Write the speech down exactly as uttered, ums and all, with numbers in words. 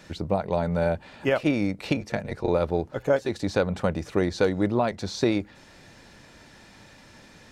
There's the black line there. Yep. Key key technical level. Okay. sixty-seven twenty-three. So we'd like to see